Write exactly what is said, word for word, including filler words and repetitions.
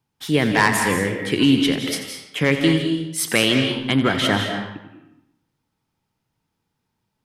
Key ambassador to Egypt, Turkey, Spain, and Russia.